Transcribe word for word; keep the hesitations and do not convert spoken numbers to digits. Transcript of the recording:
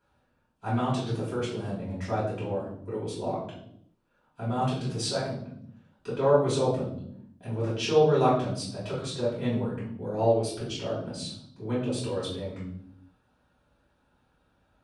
I mounted to the first landing and tried the door, but it was locked. I mounted to the second. The door was open, and with a chill reluctance, I took a step inward, where all was pitch darkness, the window stores being